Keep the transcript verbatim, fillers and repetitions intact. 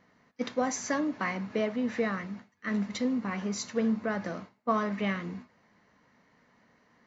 It was sung by Barry Ryan and written by his twin brother, Paul Ryan.